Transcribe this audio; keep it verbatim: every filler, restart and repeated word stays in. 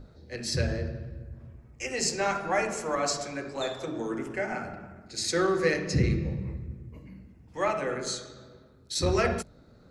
and said, "It is not right for us to neglect the word of God, to serve at table. Brothers, select